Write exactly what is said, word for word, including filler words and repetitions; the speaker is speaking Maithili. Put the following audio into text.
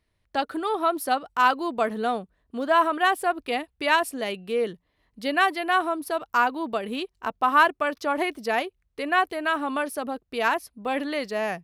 तखनो हमसब आगू बढ़लहुँ मुदा हमरासभकेँ प्यास लागि गेल, जेना जेना हमसब आगू बढ़ी आ पहाड़ पर चढ़ैत जाय तेना तेना हमरसभक प्यास बढ़ले जाय।